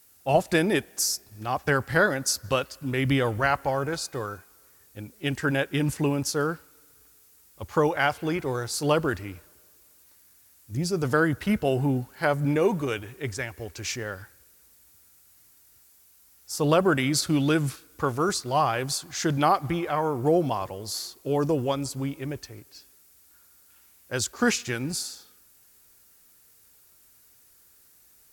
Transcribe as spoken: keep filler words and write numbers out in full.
Often it's not their parents, but maybe a rap artist or an internet influencer, a pro athlete or a celebrity. These are the very people who have no good example to share. Celebrities who live perverse lives should not be our role models or the ones we imitate. As Christians,